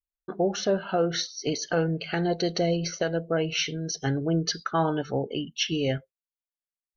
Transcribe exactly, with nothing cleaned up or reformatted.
also hosts its own Canada Day celebrations and winter carnival each year.